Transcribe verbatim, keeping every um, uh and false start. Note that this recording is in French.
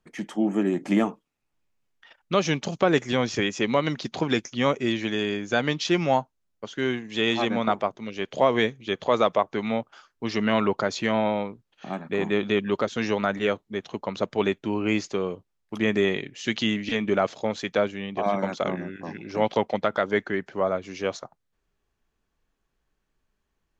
tu trouves les clients. Non, je ne trouve pas les clients. C'est c'est moi-même qui trouve les clients et je les amène chez moi. Parce que j'ai Ah, j'ai mon d'accord. appartement. J'ai trois, oui, j'ai trois appartements où je mets en location, Ah, des, d'accord. des- des locations journalières, des trucs comme ça pour les touristes, euh, ou bien des, ceux qui viennent de la France, États-Unis, des trucs Ah, comme ça. d'accord, Je, d'accord. je- je rentre en contact avec eux et puis voilà, je gère ça.